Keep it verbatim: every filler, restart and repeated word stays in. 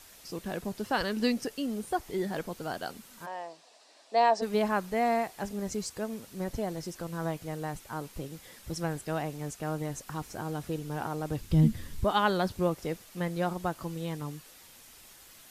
stort Harry Potter-fan. Eller du är inte så insatt i Harry Potter-världen. Nej. Nej, alltså vi hade, alltså mina syskon, mina tre syskon har verkligen läst allting på svenska och engelska, och vi har haft alla filmer och alla böcker mm. på alla språk typ. Men jag har bara kommit igenom